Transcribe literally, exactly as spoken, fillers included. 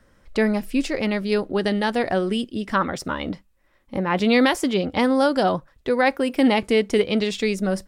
during a future interview with another elite e-commerce mind. Imagine your messaging and logo directly connected to the industry's most